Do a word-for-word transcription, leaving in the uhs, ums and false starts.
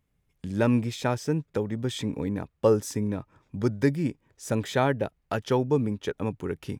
ꯂꯝꯒꯤ ꯁꯥꯁꯟ ꯇꯧꯔꯤꯕꯁꯤꯡ ꯑꯣꯏꯅ ꯄꯜꯁꯤꯡꯅ ꯕꯨꯗ꯭ꯙꯒꯤ ꯁꯪꯁꯥꯔꯗ ꯑꯆꯧꯕ ꯃꯤꯡꯆꯠ ꯑꯃ ꯄꯨꯔꯛꯈꯤ꯫